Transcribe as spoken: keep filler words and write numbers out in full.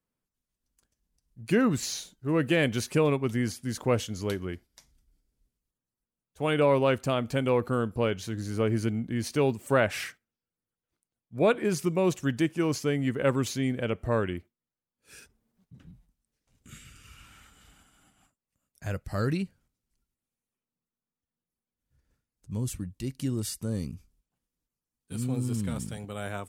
Goose, who again just killing it with these these questions lately. twenty dollars lifetime, ten dollars current pledge. So he's like he's a, he's still fresh. What is the most ridiculous thing you've ever seen at a party? At a party? The most ridiculous thing. This mm. one's disgusting, but I have